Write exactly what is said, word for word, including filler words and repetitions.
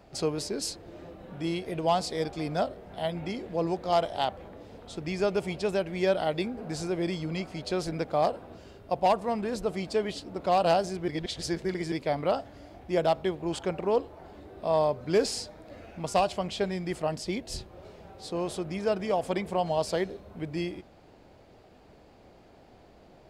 services, the advanced air cleaner and the Volvo Car app. So these are the features that we are adding. This is a very unique features in the car. Apart from this, the feature which the car has is basically the camera, the adaptive cruise control, uh, bliss, massage function in the front seats. So, so these are the offering from our side with the